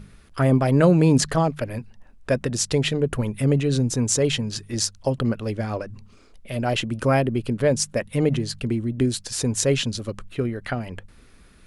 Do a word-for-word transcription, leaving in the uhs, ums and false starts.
I am by no means confident that the distinction between images and sensations is ultimately valid, and I should be glad to be convinced that images can be reduced to sensations of a peculiar kind.